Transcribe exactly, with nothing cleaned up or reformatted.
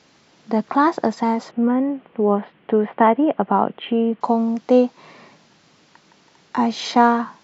The class assignment was to study about Chee Kong Tet, Aisyah